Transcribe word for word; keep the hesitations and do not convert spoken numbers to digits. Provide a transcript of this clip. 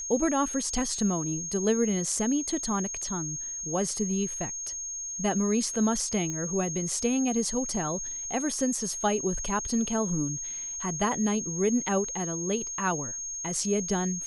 Oberdoffer's testimony, delivered in a semi-Teutonic tongue, was to the effect that Maurice the Mustanger, who had been staying at his hotel ever since his fight with Captain Calhoun, had that night ridden out at a late hour, as he had done